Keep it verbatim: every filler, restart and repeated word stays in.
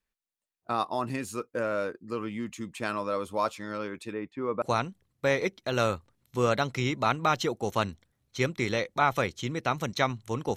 uh, on his uh, little YouTube channel that I was watching earlier today too about khoán pê ích lờ vừa đăng ký bán ba triệu cổ phần, chiếm tỷ lệ ba phẩy chín mươi tám phần trăm vốn cổ